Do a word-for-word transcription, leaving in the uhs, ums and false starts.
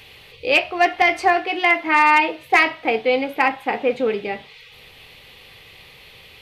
एक वत्ता छ કેટલા થાય? સાત થાય, તો એને સાત સાથે જોડી દેવા।